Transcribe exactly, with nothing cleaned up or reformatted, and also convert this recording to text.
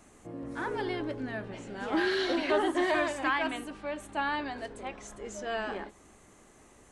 I'm a little bit nervous now. Yeah. Because it's the first time. Because and it's the first time and the text is... Uh, yeah.